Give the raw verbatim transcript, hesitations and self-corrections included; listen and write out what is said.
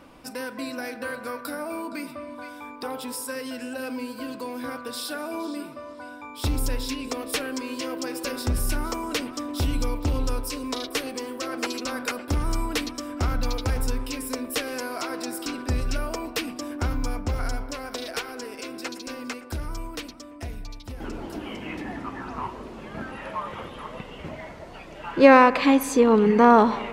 That be like Dirk on Kobe. Don't you say you love me, you gon' have to show me. She say she gon' turn me on PlayStation Sony. She gon' pull up to my crib and ride me like a pony. I don't like to kiss and tell, I just keep it low key. I'm a buy a private island and just name it Coney. Hey, yeah. 又要开启我们的